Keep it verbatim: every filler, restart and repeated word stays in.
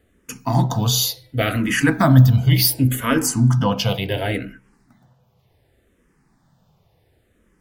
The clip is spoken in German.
Orcus waren die Schlepper mit dem höchsten Pfahlzug deutscher Reedereien.